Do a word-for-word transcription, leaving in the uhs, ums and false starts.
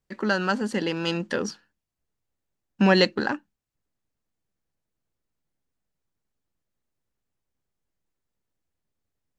Moléculas, masas, elementos. Molécula.